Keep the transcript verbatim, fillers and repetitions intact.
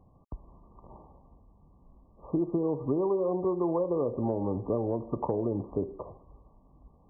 She feels really under the weather at the moment and wants to call in sick.